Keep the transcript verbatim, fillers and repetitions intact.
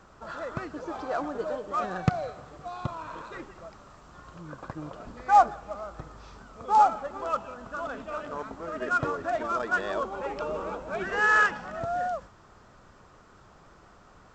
Just have to get on with it, don't you? Yeah. Oh, God. Come on! Come on!